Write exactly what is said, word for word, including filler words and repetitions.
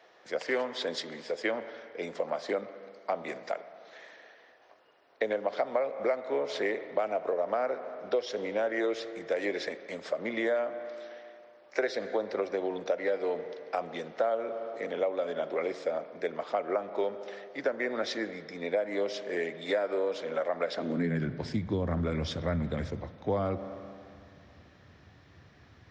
sensibilización e información ambiental. En el Maham Blanco se van a programar dos seminarios y talleres en familia, tres encuentros de voluntariado ambiental en el aula de naturaleza del Mahal Blanco y también una serie de itinerarios eh, guiados en la Rambla de Sangonera y del Pocico, Rambla de los Serrano y Cabezo Pascual,